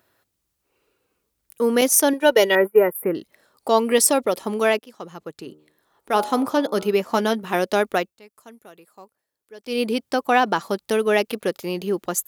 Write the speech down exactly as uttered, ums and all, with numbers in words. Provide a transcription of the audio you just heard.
উমেশ চন্দ্ৰ বেনাৰ্জী আছিল কংগ্ৰেছৰ প্ৰথমগৰাকী সভাপতি, প্ৰথমখন অধিৱেশনত ভাৰতৰ প্ৰত্যেকখন প্ৰদেশক প্ৰতিনিধিত্ব কৰা বাসত্তৰ গৰাকী প্ৰতিনিধি উপস্থিত